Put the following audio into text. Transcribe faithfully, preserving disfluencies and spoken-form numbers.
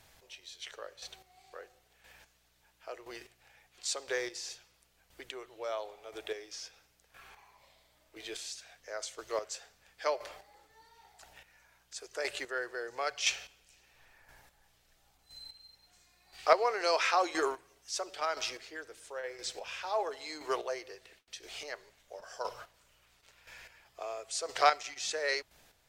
in Jesus Christ, right? How do we, some days we do it well, and other days we just ask for God's help. So thank you very, very much. I want to know how you're, sometimes you hear the phrase, well, how are you related to him or her? Uh, sometimes you say,